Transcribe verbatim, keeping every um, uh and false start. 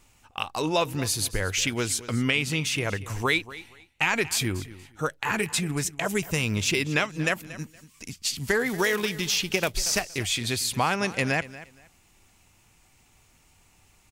Uh, I loved Missus Bear. She was amazing. She had a great attitude. Her attitude was everything. She never, never, very rarely did she get upset if she's just smiling, and that